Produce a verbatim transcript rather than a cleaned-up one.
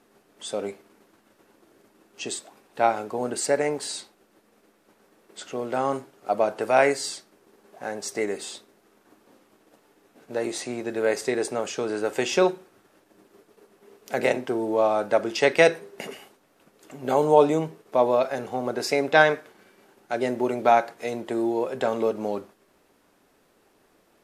sorry, just go into settings, scroll down, about device and status. There you see the device status now shows as official. Again, to uh, double check it, down volume, power and home at the same time. Again, booting back into download mode.